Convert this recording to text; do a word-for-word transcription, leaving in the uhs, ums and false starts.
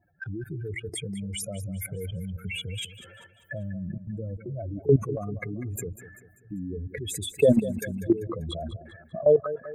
dus dat staat in vers één vers zes. En dat ja, die onvoorwaardelijke liefde die uh, Christus kent en weer kan zijn. Maar ook